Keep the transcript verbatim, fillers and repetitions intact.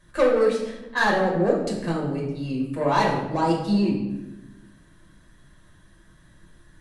Of course, I don't want to come with you, for I don't like you.